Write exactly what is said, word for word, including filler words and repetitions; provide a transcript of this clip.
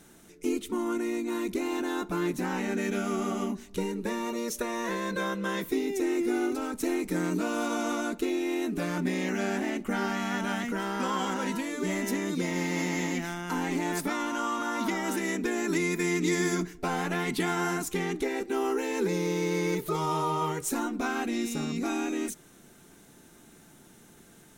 Each morning I get up, I die a little. Can barely stand on my feet. Take a look, take a look in the mirror and cry, and I cry. Lord, what are you doing yeah, to me? Yeah, I have spent all my years in believing you, but I just can't get no relief. Lord, somebody, somebody.